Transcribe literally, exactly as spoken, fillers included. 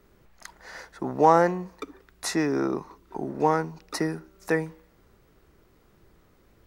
So one, two, one, two, three.